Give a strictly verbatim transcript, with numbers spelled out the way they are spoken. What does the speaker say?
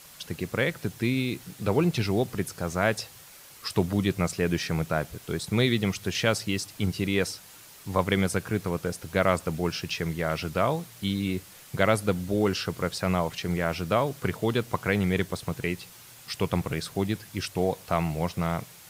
такие проекты, ты довольно тяжело предсказать, что будет на следующем этапе. То есть мы видим, что сейчас есть интерес во время закрытого теста гораздо больше, чем я ожидал, и гораздо больше профессионалов, чем я ожидал, приходят, по крайней мере, посмотреть, что там происходит и что там можно